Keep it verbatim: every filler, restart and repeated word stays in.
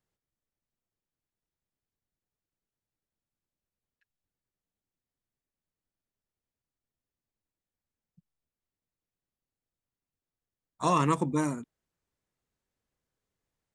اه هناخد بقى.